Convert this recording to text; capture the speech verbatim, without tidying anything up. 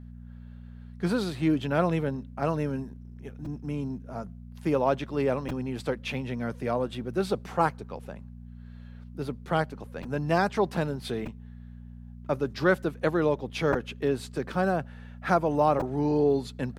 Because this is huge, and I don't even, I don't even mean uh, theologically. I don't mean we need to start changing our theology, but this is a practical thing. This is a practical thing. The natural tendency of the drift of every local church is to kind of have a lot of rules and